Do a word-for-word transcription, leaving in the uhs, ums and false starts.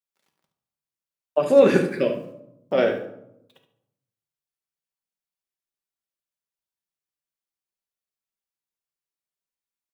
あ、そうですか。はい。